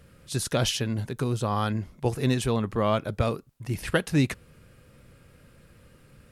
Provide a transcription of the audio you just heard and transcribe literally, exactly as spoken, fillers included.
discussion that goes on both in Israel and abroad about the threat to the